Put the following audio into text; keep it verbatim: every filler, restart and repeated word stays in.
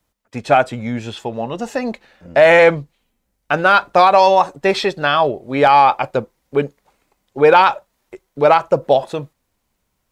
they try to use us for one other thing. Mm. Um, and that, that all, this is now, we are at the, we're, we're at, we're at the bottom